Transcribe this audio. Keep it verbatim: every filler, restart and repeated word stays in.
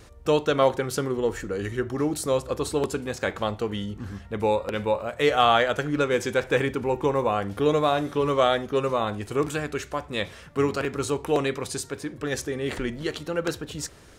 to téma, o kterém se mluvilo všude, že budoucnost, a to slovo, co dneska je kvantový, mm-hmm. nebo, nebo A I a takovéhle věci, tak tehdy to bylo klonování. Klonování, klonování, klonování. Je to dobře, je to špatně. Budou tady brzo klony prostě speci- úplně stejných lidí, jaký to nebezpečí.